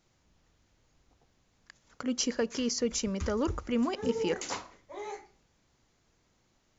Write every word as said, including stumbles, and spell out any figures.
включи хоккей сочи металлург прямой эфир